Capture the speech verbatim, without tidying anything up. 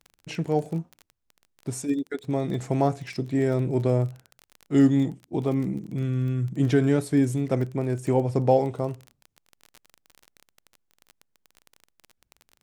Menschen brauchen. Deswegen könnte man Informatik studieren oder irgend oder mm, Ingenieurswesen, damit man jetzt die Roboter bauen kann.